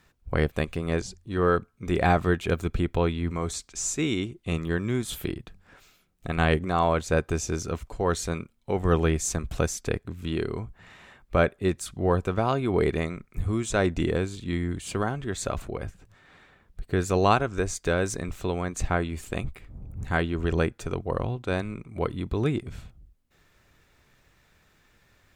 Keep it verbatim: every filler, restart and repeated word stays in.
way of thinking is you're the average of the people you most see in your news feed. And I acknowledge that this is, of course, an overly simplistic view, but it's worth evaluating whose ideas you surround yourself with, because a lot of this does influence how you think, how you relate to the world, and what you believe.